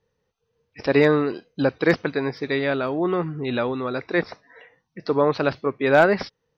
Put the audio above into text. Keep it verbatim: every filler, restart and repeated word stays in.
estarían la tres pertenecería a la uno y la uno a la tres. Esto, vamos a las propiedades.